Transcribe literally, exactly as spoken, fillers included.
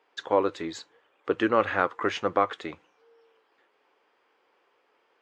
qualities but do not have Krishna Bhakti.